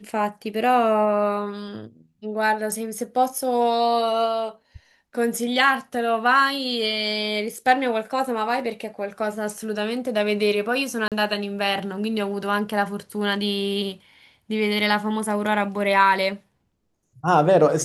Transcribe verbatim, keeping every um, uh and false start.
Infatti, però, mh, guarda, se, se posso consigliartelo, vai e risparmia qualcosa, ma vai perché è qualcosa assolutamente da vedere. Poi io sono andata in inverno, quindi ho avuto anche la fortuna di, di vedere la famosa aurora boreale. Ah, vero,